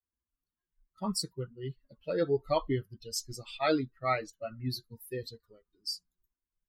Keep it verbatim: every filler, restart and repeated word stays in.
Consequently, a playable copy of the disc is highly prized by musical theatre collectors.